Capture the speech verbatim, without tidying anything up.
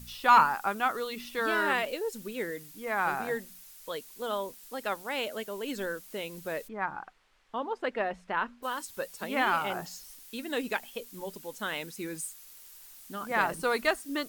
shot. I'm not really sure. Yeah, it was weird. Yeah. A weird, like, little, like a ray, like a laser thing, but yeah, almost like a staff blast, but tiny. Yeah. And even though he got hit multiple times, he was not yeah, dead. So I guess Mint